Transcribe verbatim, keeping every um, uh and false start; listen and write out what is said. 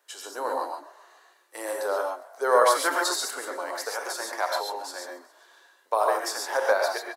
which is the newer one. And uh, there are some differences between the mics. They have the same capsule and the same body and the same head basket.